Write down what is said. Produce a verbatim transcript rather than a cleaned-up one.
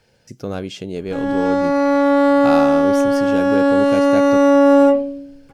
si to navýšenie vie odôvodniť. A myslím si, že ak bude ponúkať takto